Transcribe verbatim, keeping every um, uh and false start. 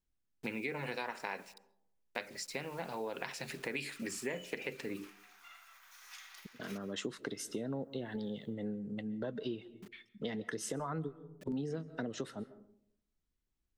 من غيره مش هتعرف تعدي. فكريستيانو لا، هو الأحسن في التاريخ بالذات في الحتة دي. انا بشوف كريستيانو يعني من من باب ايه، يعني كريستيانو عنده ميزه انا بشوفها